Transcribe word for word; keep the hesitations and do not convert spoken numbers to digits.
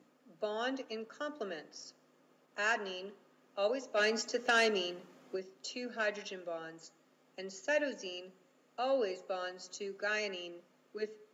Bond in complements. Adenine always binds to thymine with two hydrogen bonds, and cytosine always bonds to guanine with